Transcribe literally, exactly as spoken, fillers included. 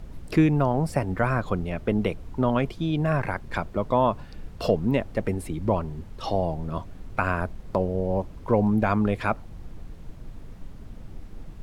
คือน้องแซนดราคนเนี้ยเป็นเด็กน้อยที่น่ารักครับแล้วก็ผมเนี่ยจะเป็นสีบรอนซ์ทองเนาะตาโตกลมดำเลยครับ